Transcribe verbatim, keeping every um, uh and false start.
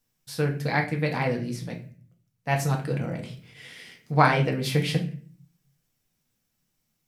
So to activate idle effect, that's not good already. Why the restriction?